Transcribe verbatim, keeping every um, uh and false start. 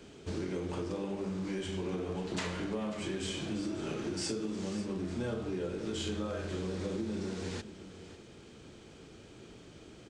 זה גם חז"ל אומרים, יש בורא עולמות ומרחיבם, שיש סדר זמנים עוד לפני הבריאה. איזה שאלה, איך להבין את זה?